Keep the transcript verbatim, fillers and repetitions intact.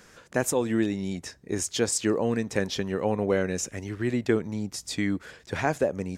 That's all you really need, is just your own intention, your own awareness, and you really don't need to to have that many